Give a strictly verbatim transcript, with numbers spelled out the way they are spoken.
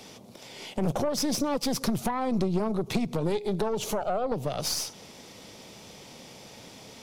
And of course, it's not just confined to younger people. It, it goes for all of us.